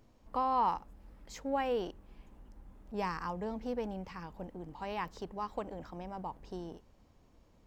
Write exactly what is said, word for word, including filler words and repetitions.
ก็ช่วยอย่าเอาเรื่องพี่ไปนินทาคนอื่นเพราะอยากคิดว่าคนอื่นเขาไม่มาบอกพี่